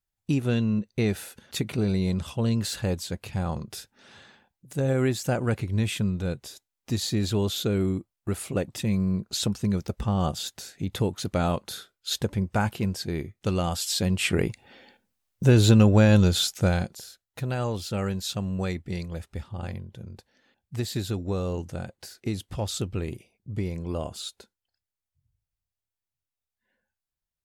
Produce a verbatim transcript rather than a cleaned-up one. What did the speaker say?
even if, particularly in Hollingshead's account, there is that recognition that this is also reflecting something of the past. He talks about stepping back into the last century. There's an awareness that canals are in some way being left behind, and this is a world that is possibly being lost.